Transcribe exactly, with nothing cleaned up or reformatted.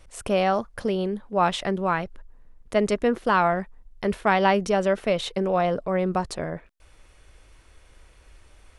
Scale, clean, wash and wipe. Then dip in flour and fry like the other fish in oil or in butter.